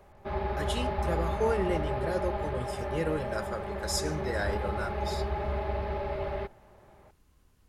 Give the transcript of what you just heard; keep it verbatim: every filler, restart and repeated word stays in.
Allí trabajó en Leningrado como ingeniero en la fabricación de aeronaves.